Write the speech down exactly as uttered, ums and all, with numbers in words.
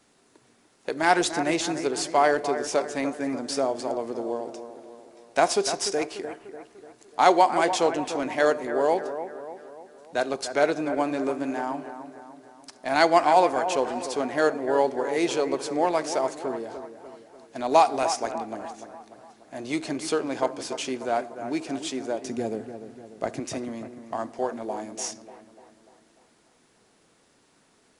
It matters to nations that aspire to the same thing themselves all over the world. That's what's at stake here. I want my children to inherit a world that looks better than the one they live in now. And I want all of our children to inherit a world where Asia looks more like South Korea and a lot less like the North. And you can certainly help us achieve that, and we can achieve that together by continuing our important alliance.